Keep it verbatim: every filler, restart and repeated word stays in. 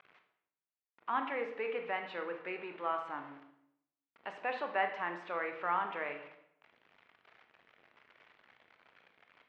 Andre's Big Adventure with Baby Blossom. A special bedtime story for Andre.